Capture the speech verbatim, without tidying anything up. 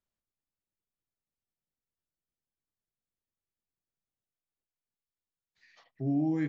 Foi,